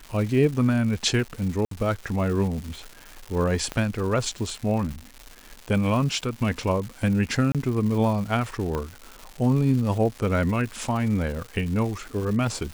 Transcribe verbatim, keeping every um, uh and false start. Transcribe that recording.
I gave the man a tip and drove back to my rooms, where I spent a restless morning, then lunched at my club and returned to the Milan afterward, only in the hope that I might find there a note or a message.